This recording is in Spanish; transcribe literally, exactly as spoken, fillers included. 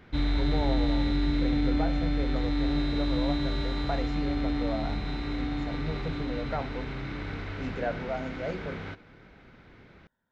como por ejemplo el Barça, que los dos tienen un estilo de juego bastante parecido en cuanto a usar mucho su medio campo y crear jugadas desde ahí. Porque